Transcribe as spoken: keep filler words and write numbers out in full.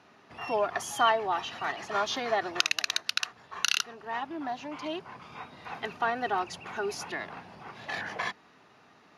for a Siwash harness, and I'll show you that a little later. You're going to grab your measuring tape and find the dog's pro sternum.